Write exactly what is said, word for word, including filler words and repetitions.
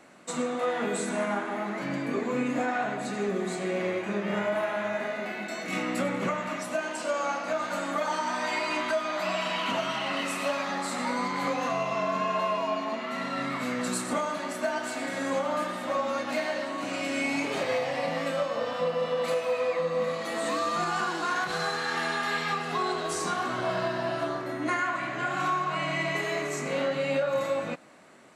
But we have to say goodbye. Don't promise that you're gonna ride. Don't promise that you call. Just promise that you won't forget me. Oh, you are mine for the summer. Now we know it's nearly over.